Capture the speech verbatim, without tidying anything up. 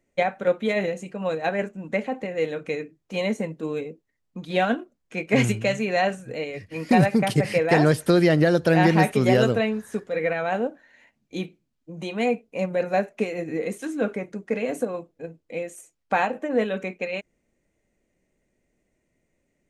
ya propia, de así como de, a ver, déjate de lo que tienes en tu eh, guión, que casi casi das eh, en cada Que, casa que que lo das, estudian, ya lo traen bien ajá, que ya lo estudiado. traen súper grabado, y dime en verdad que esto es lo que tú crees o eh, es parte de lo que crees.